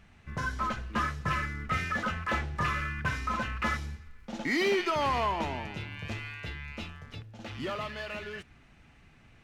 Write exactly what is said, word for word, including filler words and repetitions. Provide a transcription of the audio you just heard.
Idon! Ja la mera lust.